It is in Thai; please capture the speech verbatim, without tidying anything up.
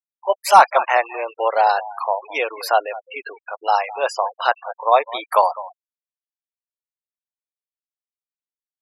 พบซากกำแพงเมืองโบราณของเยรูซาเล็มที่ถูกทำลายเมื่อ สองพันหกร้อย ปีก่อน